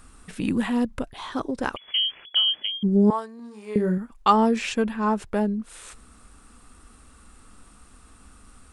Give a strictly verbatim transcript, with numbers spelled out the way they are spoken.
If you had but held out one year, I should have been f-